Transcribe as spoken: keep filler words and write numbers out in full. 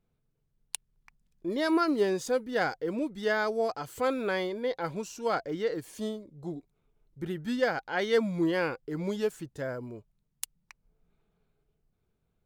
Nneɛma mmiɛnsa bi a emu biara wɔ afannan ne ahosuo a ɛyɛ efi gu biribi a ayɛ mua a emu yɛ fitaa mu.